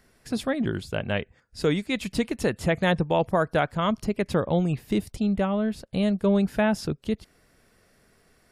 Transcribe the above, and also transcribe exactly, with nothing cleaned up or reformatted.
Texas Rangers that night. So you can get your tickets at tech night at the ballpark dot com. Tickets are only fifteen dollars and going fast, so get